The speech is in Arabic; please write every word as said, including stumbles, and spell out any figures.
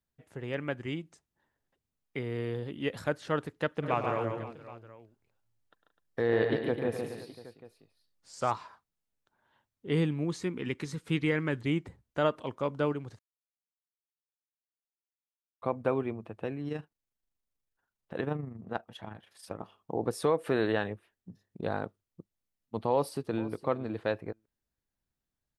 في ريال مدريد إيه، خد شارة الكابتن بعد راؤول. آه، ايكر كاسياس. صح. ايه الموسم اللي كسب فيه ريال مدريد ثلاث ألقاب دوري متتالية؟ كاب دوري متتالية تقريبا، لا مش عارف الصراحة، هو بس هو في يعني يعني متوسط القرن اللي فات كده.